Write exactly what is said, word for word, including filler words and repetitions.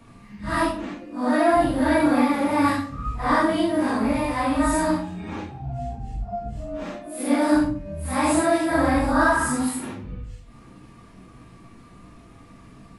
はい、このようにドラムをやられたら、ダークインクが俺で帰りましょう。すると、最初の広場でトワークします。